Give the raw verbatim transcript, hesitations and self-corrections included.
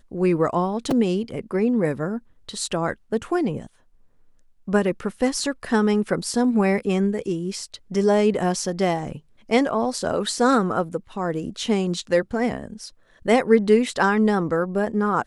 We were all to meet at Green River to start the twentieth. But a professor coming from somewhere in the east delayed us a day, and also some of the party changed their plans. That reduced our number, but not